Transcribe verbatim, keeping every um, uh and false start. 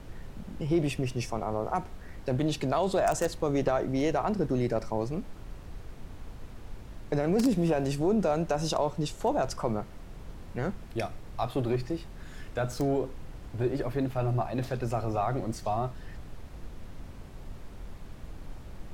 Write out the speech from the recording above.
hebe ich mich nicht von anderen ab. Dann bin ich genauso ersetzbar wie, da, wie jeder andere Dulli da draußen. Und dann muss ich mich ja nicht wundern, dass ich auch nicht vorwärts komme. Ne? Ja, absolut richtig. Dazu will ich auf jeden Fall nochmal eine fette Sache sagen, und zwar,